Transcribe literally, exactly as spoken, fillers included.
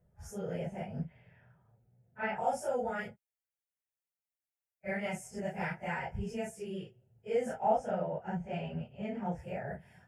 absolutely a thing. I also want awareness to the fact that P T S D is also a thing in healthcare.